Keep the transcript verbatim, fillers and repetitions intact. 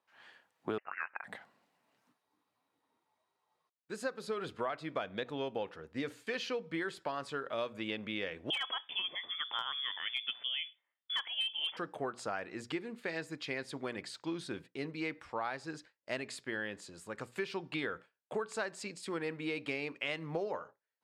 We'll be back. This episode is brought to you by Michelob Ultra, the official beer sponsor of the N B A. Ultra Courtside is giving fans the chance to win exclusive N B A prizes and experiences like official gear, courtside seats to an N B A game, and more.